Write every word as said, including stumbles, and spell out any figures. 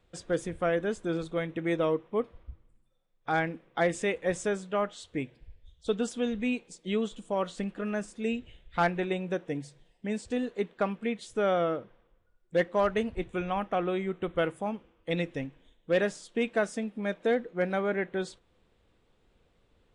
specify this. This is going to be the output, and I say ss.speak. So this will be used for synchronously handling the things. Means still it completes the recording, it will not allow you to perform anything. Whereas speak async method, whenever it is